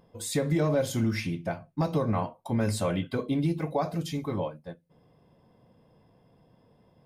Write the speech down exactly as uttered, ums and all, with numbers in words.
Si avviò verso l'uscita, ma tornò, come al solito, indietro quattro o cinque volte.